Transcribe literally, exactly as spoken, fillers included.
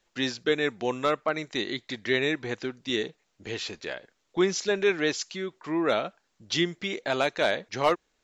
ব্রিসবেনের বন্যার পানিতে একটি ড্রেনের ভেতর দিয়ে ভেসে যায়। কুইন্সল্যান্ডের রেস্কিউ ক্রুরা জিম্পি এলাকায় ঝড়